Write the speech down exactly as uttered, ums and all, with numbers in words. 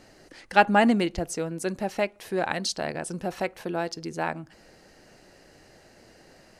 Gerade meine Meditationen sind perfekt für Einsteiger, sind perfekt für Leute, die sagen,